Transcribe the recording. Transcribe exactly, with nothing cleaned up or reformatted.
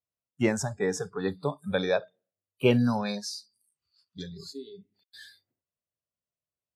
piensan que es el proyecto, en realidad, ¿qué no es Guión Libre? Sí.